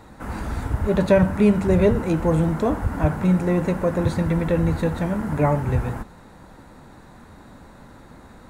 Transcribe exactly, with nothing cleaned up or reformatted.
এটা হচ্ছে আমার প্লিন্থ লেভেল এই পর্যন্ত, আর প্লিন্থ লেভেল থেকে পঁয়তাল্লিশ সেন্টিমিটার নিচে হচ্ছে আমার গ্রাউন্ড লেভেল।